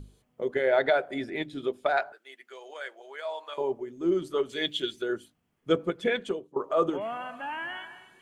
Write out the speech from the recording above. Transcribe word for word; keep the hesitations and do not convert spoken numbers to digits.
okay, I got these inches of fat that need to go away. Well, we all know if we lose those inches, there's the potential for other